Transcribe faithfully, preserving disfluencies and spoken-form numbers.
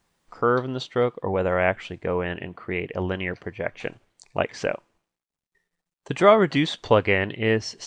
curve in the stroke or whether I actually go in and create a linear projection, like so. The Draw Reduce plugin is